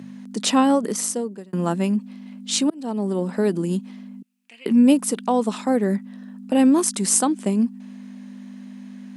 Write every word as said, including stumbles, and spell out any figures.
The child is so good and loving," she went on a little hurriedly, "that it makes it all the harder, but I must do something."